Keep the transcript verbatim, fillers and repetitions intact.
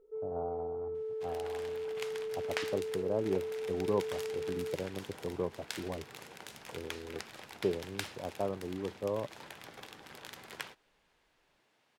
a, a, a Capital Federal y es Europa, es literalmente es Europa, es igual. Eh, te venís acá donde vivo yo,